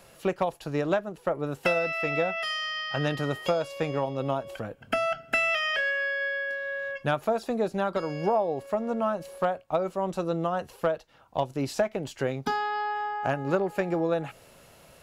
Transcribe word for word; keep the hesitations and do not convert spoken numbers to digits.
flick off to the eleventh fret with the third finger, and then to the first finger on the ninth fret. Now first finger has now got to roll from the ninth fret over onto the ninth fret of the second string, and little finger will then